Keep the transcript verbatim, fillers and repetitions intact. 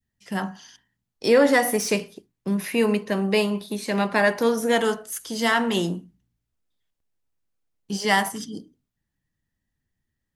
Eu já assisti aqui um filme também que chama Para Todos os Garotos que Já Amei. Já assisti.